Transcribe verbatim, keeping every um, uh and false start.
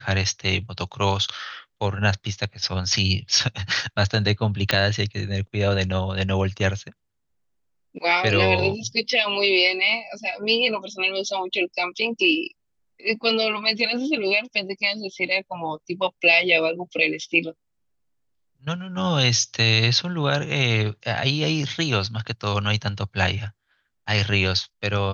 manejar este motocross por unas pistas que son, sí, bastante complicadas y hay que tener cuidado de no, de no voltearse. Wow, la verdad se Pero escucha muy bien, ¿eh? O sea, a mí en lo personal me gusta mucho el camping y, y cuando lo mencionas ese lugar pensé que ibas a decir era como tipo playa o algo por el estilo. no, no, no, este es un lugar, eh, ahí hay ríos más que todo, no hay tanto playa, hay ríos, pero